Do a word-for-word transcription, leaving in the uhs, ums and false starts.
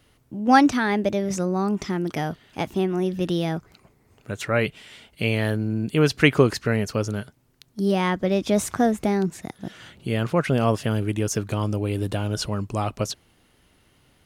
one time, but it was a long time ago at Family Video. That's right. And it was a pretty cool experience, wasn't it? Yeah, but it just closed down, sadly. Yeah, unfortunately, all the Family Videos have gone the way of the dinosaur and Blockbuster.